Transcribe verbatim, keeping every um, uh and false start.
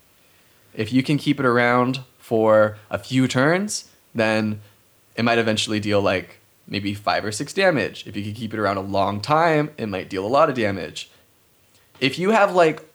If you can keep it around for a few turns, then it might eventually deal like maybe five or six damage. If you can keep it around a long time, it might deal a lot of damage. If you have like